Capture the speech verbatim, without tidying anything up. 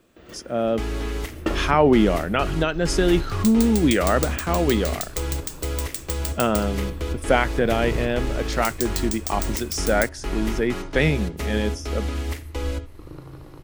of how we are, not not necessarily who we are, but how we are. Um, the fact that I am attracted to the opposite sex is a thing, and it's a